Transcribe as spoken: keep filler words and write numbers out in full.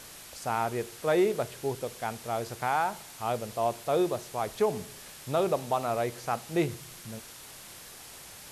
xa riết lấy và phù tập can trời sa khá hơi bẩn to tới và xoài chung nơi đồng bọn ở đây sạch đi